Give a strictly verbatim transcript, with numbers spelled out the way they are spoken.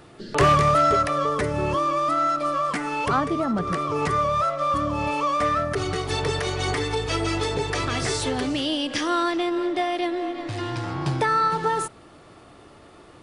Athira Madhu. അശ്വമേധാനന്ദരം